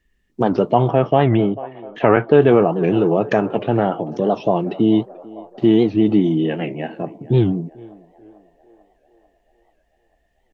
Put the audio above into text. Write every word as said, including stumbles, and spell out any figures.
มันจะต้องค่อยๆมี character development หรือว่าการพัฒนาของตัวละครที่ที่ที่ดีอะไรอย่างเงี้ยครับอืม